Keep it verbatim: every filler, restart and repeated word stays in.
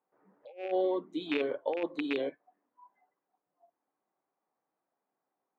Oh dear, oh dear.